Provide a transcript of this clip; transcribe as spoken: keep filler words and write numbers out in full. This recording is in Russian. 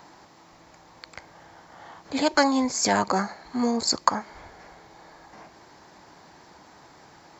лего ниндзяго музыка